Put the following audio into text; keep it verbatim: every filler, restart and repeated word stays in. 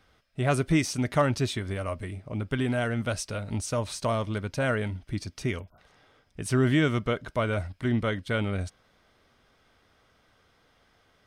He has a piece in the current issue of the L R B on the billionaire investor and self-styled libertarian Peter Thiel. It's a review of a book by the Bloomberg journalist